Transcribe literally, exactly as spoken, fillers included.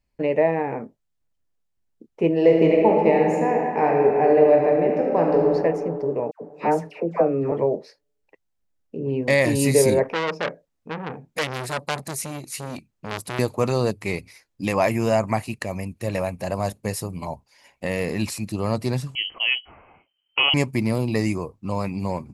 manera, tiene, le tiene confianza al, al levantamiento cuando usa el cinturón, más que cuando no lo usa. Y, Eh, y sí, de verdad sí. que, o sea, ajá, En esa parte sí, sí, no estoy de acuerdo de que le va a ayudar mágicamente a levantar más pesos, no. Eh, el cinturón no tiene su mi opinión y le digo, no, no,